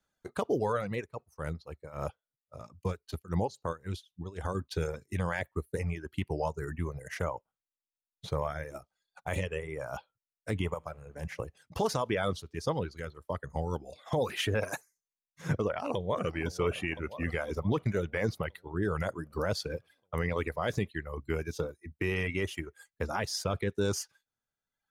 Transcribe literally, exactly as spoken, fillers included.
A couple were, and I made a couple friends, like, uh, uh, but for the most part, it was really hard to interact with any of the people while they were doing their show. So I, uh, I had a, uh, I gave up on it eventually. Plus, I'll be honest with you, some of these guys are fucking horrible. Holy shit. I was like, I don't want to be associated with you guys. I'm looking to advance my career and not regress it. I mean, like, if I think you're no good, it's a big issue because I suck at this.